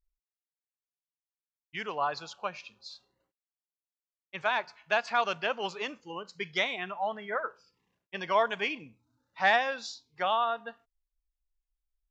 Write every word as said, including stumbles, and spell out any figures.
utilizes questions. In fact, that's how the devil's influence began on the earth in the Garden of Eden. Has God